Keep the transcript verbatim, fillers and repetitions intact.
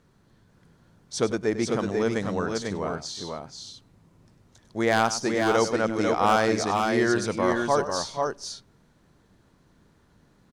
so that they become so that they living become words, living to, words us. to us. We ask that we you would open up the eyes and ears of our hearts,